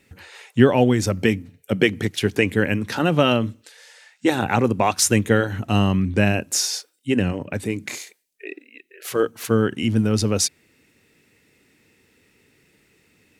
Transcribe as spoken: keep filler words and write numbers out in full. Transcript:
You're always a big, a big picture thinker and kind of a, yeah, out of the box thinker. Um, that you know, I think for for even those of us